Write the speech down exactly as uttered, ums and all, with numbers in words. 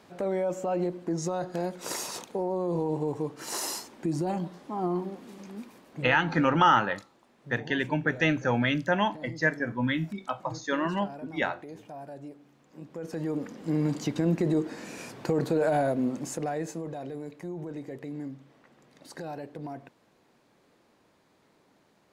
तो ऐसा ये पिज़्ज़ा है, oh, pizza è anche normale, perché le competenze aumentano e certi argomenti appassionano più di altri. ऊपर से जो चिकन के जो थोड़े थोड़े स्लाइस वो डाले हुए क्यूब वाली कटिंग में, उसका हरा टमाटर